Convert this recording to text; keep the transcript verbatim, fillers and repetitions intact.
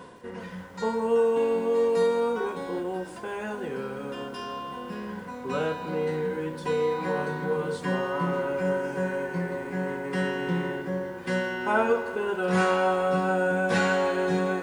Horrible failure, let me redeem what was mine. How could I